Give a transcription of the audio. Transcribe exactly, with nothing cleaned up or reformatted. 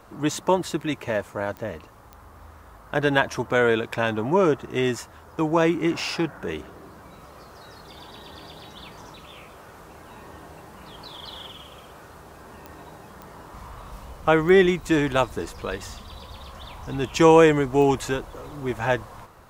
responsibly care for our dead. And a natural burial at Clarendon Wood is the way it should be. I really do love this place, and the joy and rewards that we've had